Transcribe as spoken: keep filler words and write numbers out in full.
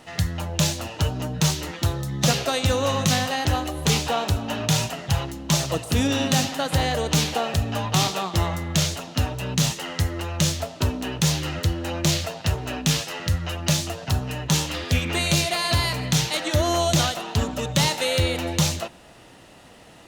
Csak a jó meleg Afrika, ott füllett az erotika. Aha. Kibérelek egy jó nagy kuku tevét,